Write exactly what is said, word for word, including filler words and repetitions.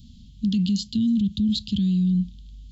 Дагестан, Рутульский район.